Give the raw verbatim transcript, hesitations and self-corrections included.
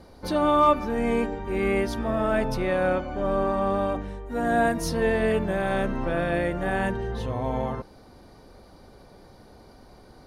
Doubly is mightier far than sin and pain and sorrow.